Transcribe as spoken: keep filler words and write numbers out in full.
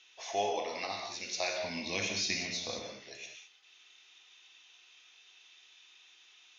vor oder nach diesem Zeitraum solche Singles veröffentlicht.